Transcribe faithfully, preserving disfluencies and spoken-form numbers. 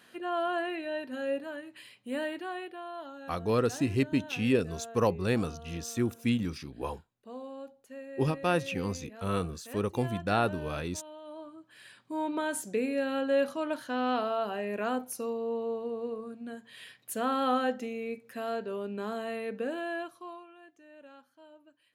Agora se repetia nos problemas de seu filho João. O rapaz de onze anos fora convidado a estudar.